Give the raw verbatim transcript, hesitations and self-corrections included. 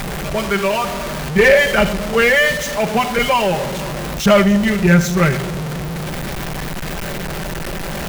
upon the Lord. They that wait upon the Lord shall renew their strength.